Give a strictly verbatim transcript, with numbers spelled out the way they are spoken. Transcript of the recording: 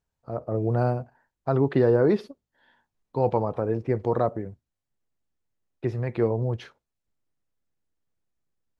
A- alguna, algo que ya haya visto, como para matar el tiempo rápido, que sí me quedó mucho.